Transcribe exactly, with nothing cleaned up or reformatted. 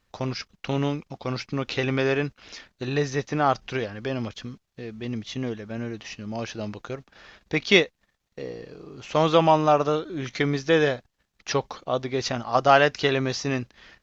konuştuğunun, o konuştuğun o kelimelerin lezzetini arttırıyor yani benim açım, e, benim için öyle. Ben öyle düşünüyorum. O açıdan bakıyorum. Peki e, son zamanlarda ülkemizde de çok adı geçen adalet kelimesinin